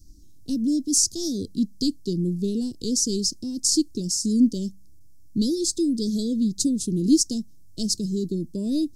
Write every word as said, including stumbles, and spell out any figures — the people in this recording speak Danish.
er blevet beskrevet i digte, noveller, essays og artikler siden da. Med i studiet havde vi to journalister, Asger Hedegaard Boye